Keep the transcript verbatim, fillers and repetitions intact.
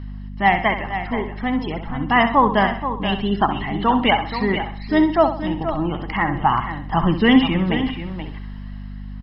在代表处春节团拜后的媒体访谈中表示，尊重美国朋友的看法，他会遵循美